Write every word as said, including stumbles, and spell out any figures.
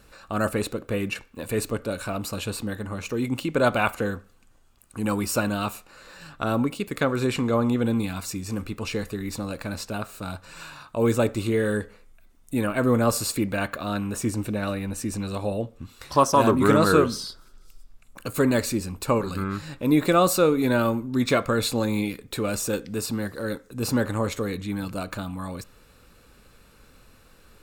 on our Facebook page at facebook.com slash This American Horror Story. You can keep it up after, you know, we sign off. Um, we keep the conversation going even in the off season, and people share theories and all that kind of stuff. Uh, always like to hear, you know, everyone else's feedback on the season finale and the season as a whole. Plus all um, the you rumors. Can also, for next season, totally. Mm-hmm. And you can also, you know, reach out personally to us at this American or This American Horror Story at gmail dot com. We're always